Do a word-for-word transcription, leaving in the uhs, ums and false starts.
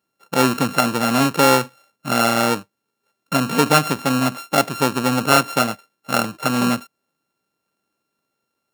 or you can find it on Anchor, uh, and play back for the next episodes of In the Podcast, um, coming next